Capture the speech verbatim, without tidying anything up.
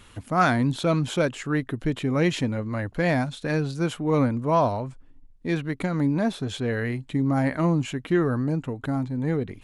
find some such recapitulation of my past as this will involve is becoming necessary to my own secure mental continuity.